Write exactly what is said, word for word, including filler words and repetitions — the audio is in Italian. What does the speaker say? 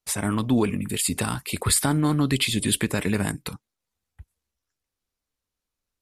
Saranno due le università che quest'anno hanno deciso di ospitare l'evento.